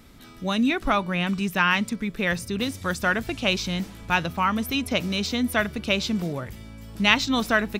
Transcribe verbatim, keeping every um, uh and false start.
One-year program designed to prepare students for certification by the Pharmacy Technician Certification Board. National certification